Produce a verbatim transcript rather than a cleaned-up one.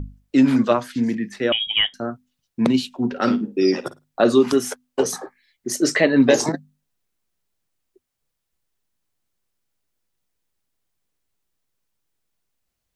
in Waffen, Militär nicht gut angelegt. Also das, das, das ist kein Investment.